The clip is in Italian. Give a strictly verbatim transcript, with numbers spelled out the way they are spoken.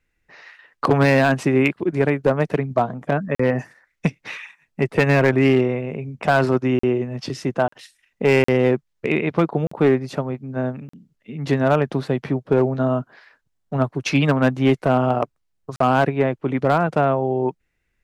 Come anzi direi da mettere in banca e e tenere lì in caso di necessità. E e e poi comunque diciamo in in generale tu sei più per una una cucina, una dieta varia, equilibrata o